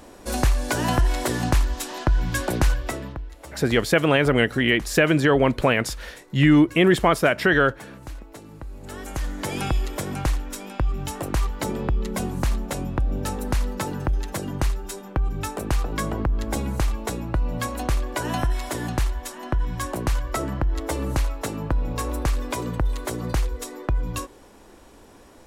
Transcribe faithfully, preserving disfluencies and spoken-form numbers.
Says you have seven lands. I'm going to create seven zero one plants. You, in response to that trigger,